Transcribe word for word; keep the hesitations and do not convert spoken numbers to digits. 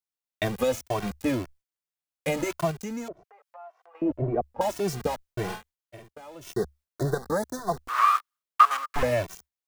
and verse forty-two. And they continued steadfastly in the apostles' doctrine and fellowship, in the breaking of bread and in prayers.